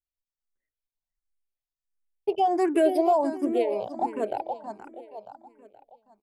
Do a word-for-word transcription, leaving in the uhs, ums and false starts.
Bir gündür gözüme uyku girmiyor. O kadar.